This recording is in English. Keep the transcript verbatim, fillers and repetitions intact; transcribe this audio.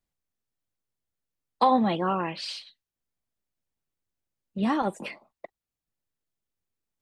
Oh my gosh. Yeah, let's